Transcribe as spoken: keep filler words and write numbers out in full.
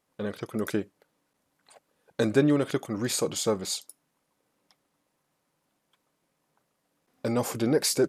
and then click on OK. And then you want to click on restart the service. And now for the next step,